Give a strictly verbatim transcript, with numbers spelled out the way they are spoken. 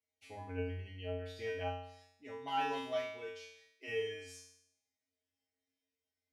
formative and you understand that. You know, my love language is